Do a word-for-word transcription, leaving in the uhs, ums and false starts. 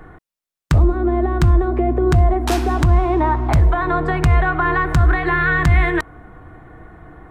Tómame la mano que tú eres cosa buena. Esta noche quiero bailar sobre la arena.